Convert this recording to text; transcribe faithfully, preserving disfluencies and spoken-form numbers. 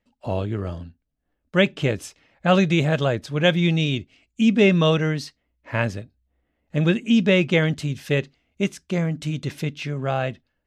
all your own. Brake kits, L E D headlights, whatever you need, eBay Motors has it. And with eBay Guaranteed Fit, it's guaranteed to fit your ride